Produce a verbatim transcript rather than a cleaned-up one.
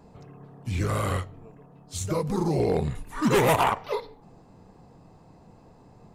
Я с добром.